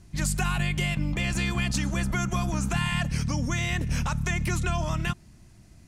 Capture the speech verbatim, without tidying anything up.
Just started getting busy when she whispered, what was that? The wind, I think, 'cause no one else